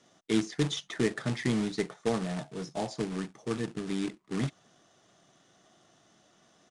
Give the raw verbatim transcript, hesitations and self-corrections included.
A switch to a country music format was also reportedly briefly